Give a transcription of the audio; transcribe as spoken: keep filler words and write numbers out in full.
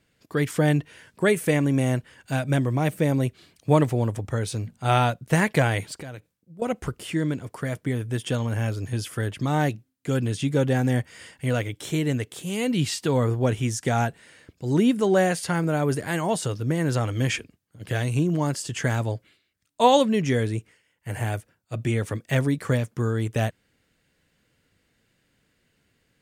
Great friend, great family man, uh, member of my family, wonderful, wonderful person. Uh, that guy has got a, what a procurement of craft beer that this gentleman has in his fridge. My goodness, you go down there and you're like a kid in the candy store with what he's got. Believe the last time that I was there, and also the man is on a mission, okay? He wants to travel all of New Jersey and have a beer from every craft brewery that